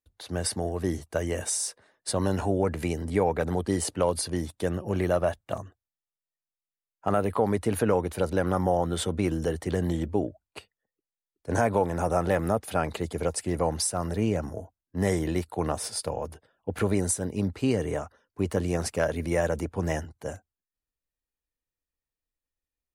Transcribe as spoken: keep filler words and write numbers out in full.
med små vita gäss som en hård vind jagade mot Isbladsviken och Lilla Värtan. Han hade kommit till förlaget för att lämna manus och bilder till en ny bok. Den här gången hade han lämnat Frankrike för att skriva om San Remo, nejlikornas stad, och provinsen Imperia på italienska Riviera di Ponente.